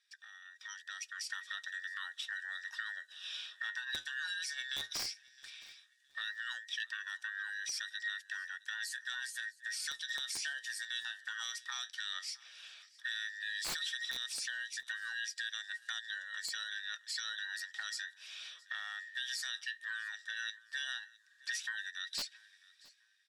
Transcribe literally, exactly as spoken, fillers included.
There's nasty stuff happening in Yorkshire around the corner. And then the news ends. And you know, keeping up on your second half down and blast and blast and the second half surges in the half hours podcast. And the second half surge the guys did on the thunder. Sorry, sorry guys in person. Um, they just had to keep going up there. They decided it.